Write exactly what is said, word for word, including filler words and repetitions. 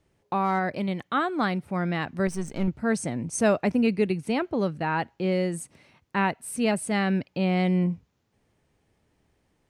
are in an online format versus in person. So I think a good example of that is at C S M in